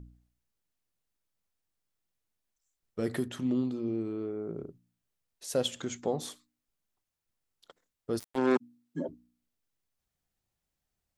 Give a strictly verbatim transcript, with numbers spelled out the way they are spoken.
Bah, que tout le monde euh, sache ce que je pense. Parce que